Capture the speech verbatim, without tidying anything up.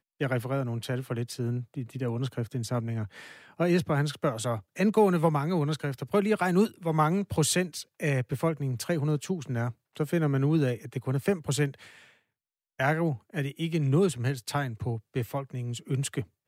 Jeg refererede nogle tal for lidt siden, de, de der underskriftsindsamlinger. Og Jesper, han spørger så, angående hvor mange underskrifter, prøv lige at regne ud, hvor mange procent af befolkningen tre hundrede tusind er. Så finder man ud af, at det kun er fem procent. Ergo er det ikke noget som helst tegn på befolkningens ønske